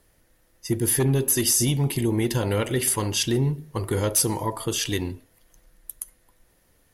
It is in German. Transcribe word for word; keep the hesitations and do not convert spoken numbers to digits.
Sie befindet sich sieben Kilometer nördlich von Žilin und gehört zum Okres Žilin.